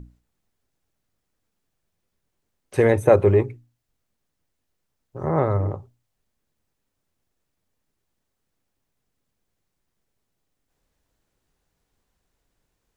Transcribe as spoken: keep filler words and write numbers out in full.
Sei mai stato lì? Ah,